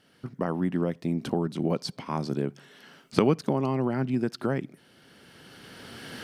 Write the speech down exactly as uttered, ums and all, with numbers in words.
by redirecting towards what's positive. So what's going on around you that's great?